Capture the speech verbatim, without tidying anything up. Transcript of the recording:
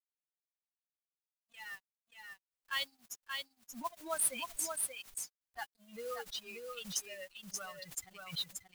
Yeah, yeah. And and what was it? What was it that lured you into the into the world of television?